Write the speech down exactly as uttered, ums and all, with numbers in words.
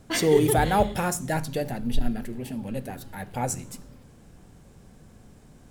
So if I now pass that joint admission and matriculation, but let us, I pass it.